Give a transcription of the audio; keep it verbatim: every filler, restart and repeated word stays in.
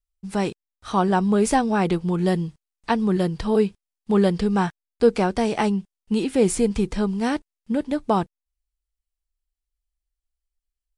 Vậy, khó lắm mới ra ngoài được một lần, ăn một lần thôi, một lần thôi mà. Tôi kéo tay anh, nghĩ về xiên thịt thơm ngát, nuốt nước bọt.